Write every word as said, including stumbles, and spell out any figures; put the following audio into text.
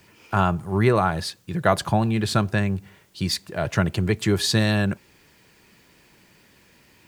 um, realize either God's calling you to something, he's uh, trying to convict you of sin.